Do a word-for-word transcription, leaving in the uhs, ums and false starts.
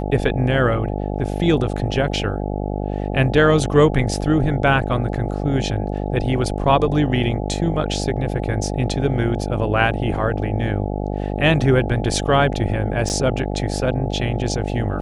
if it narrowed the field of conjecture, and Darrow's gropings threw him back on the conclusion that he was probably reading too much significance into the moods of a lad he hardly knew, and who had been described to him as subject to sudden changes of humor.